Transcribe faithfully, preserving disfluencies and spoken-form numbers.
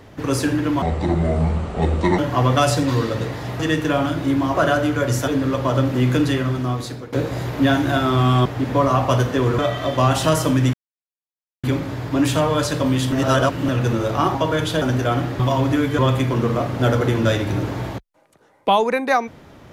പ്രസിഡന്റിന് മാത്രമാണ് അത്തരം അവകാശങ്ങളുള്ളത്. സാഹചര്യത്തിലാണ് ഈ ആ പരാതിയുടെ അടിസ്ഥാനം എന്നുള്ള പദം നീക്കം ചെയ്യണമെന്നാവശ്യപ്പെട്ട് ഞാൻ ഇപ്പോൾ ആ പദത്തെ ഒഴിവാ ഭാഷാ സമിതിക്കും മനുഷ്യാവകാശ കമ്മീഷന് നൽകുന്നത്. ആ അപേക്ഷ ഇനത്തിലാണ് ഔദ്യോഗികമാക്കിക്കൊണ്ടുള്ള നടപടി ഉണ്ടായിരിക്കുന്നത്. പൗരന്റെ